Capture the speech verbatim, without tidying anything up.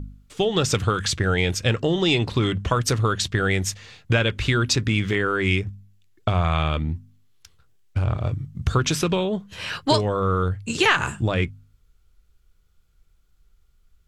fullness of her experience and only include parts of her experience that appear to be very um, uh, purchasable well, or yeah, like